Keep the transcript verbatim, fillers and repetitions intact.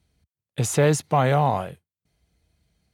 It says by eye.